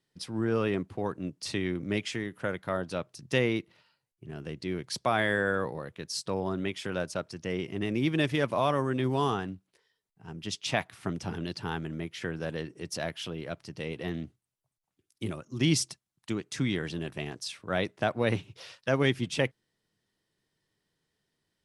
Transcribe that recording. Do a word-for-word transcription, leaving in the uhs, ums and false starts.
it's really important to make sure your credit card's up to date. You know, they do expire or it gets stolen. Make sure that's up to date. And then even if you have auto renew on, um, just check from time to time and make sure that it, it's actually up to date. And, you know, at least do it two years in advance, right? That way, that way, if you check